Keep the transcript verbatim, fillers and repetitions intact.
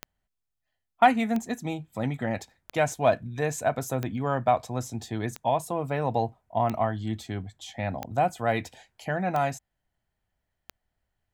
Hi heathens, it's me, Flamey Grant. Guess what? This episode that you are about to listen to is also available on our YouTube channel. That's right, Karen and I